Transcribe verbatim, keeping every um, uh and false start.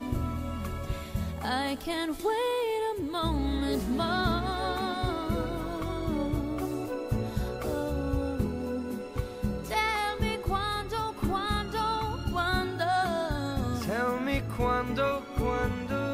I can't wait a moment more. Oh, tell me quando, quando, quando. Tell me quando, quando.